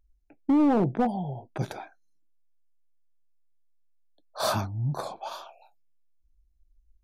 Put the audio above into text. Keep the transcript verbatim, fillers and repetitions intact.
恶报不断，很可怕了。